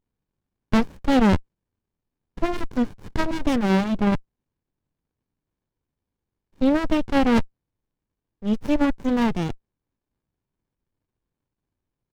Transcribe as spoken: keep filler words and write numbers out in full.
だったら、早く二人での間、日の出から日没まで